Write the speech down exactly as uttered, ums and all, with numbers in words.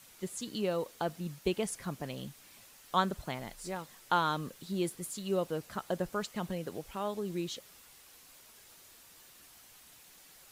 the C E O of the biggest company on the planet. Yeah. Um, he is the C E O of the, co- of the first company that will probably reach